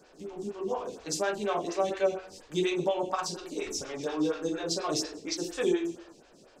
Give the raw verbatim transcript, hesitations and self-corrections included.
You'll, you'll love it. It's like, you know, it's like uh, giving a bowl of pasta to kids. I mean, they'll, they'll never say no. It's, it's the food